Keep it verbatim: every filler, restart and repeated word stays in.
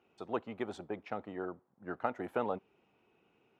said, look, you give us a big chunk of your, your country, Finland.